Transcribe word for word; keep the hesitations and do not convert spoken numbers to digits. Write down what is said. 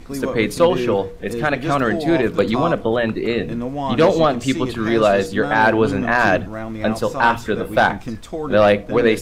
to paid social, it's kind of counterintuitive, but you want to blend in. You don't want people to realize your ad was an ad until after the fact. They're like, where they